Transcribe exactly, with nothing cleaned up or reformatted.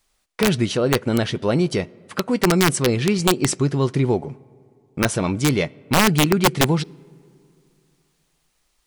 Каждый человек на нашей планете в какой-то момент своей жизни испытывал тревогу. На самом деле, многие люди тревожат